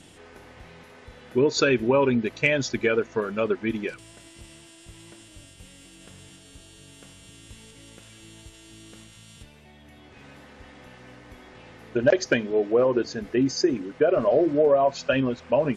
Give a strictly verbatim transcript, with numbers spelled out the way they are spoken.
We'll save welding the cans together for another video. The next thing we'll weld is in D C. We've got an old wore out stainless boning